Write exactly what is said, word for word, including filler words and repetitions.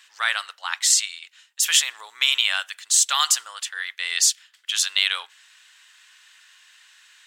right on the Black Sea, especially in Romania, the Constanta military base, which is a NATO